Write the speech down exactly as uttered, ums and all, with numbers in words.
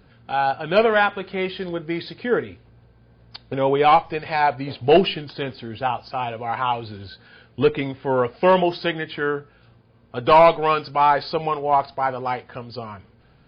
Uh, another application would be security. You know, we often have these motion sensors outside of our houses looking for a thermal signature. A dog runs by, someone walks by, the light comes on.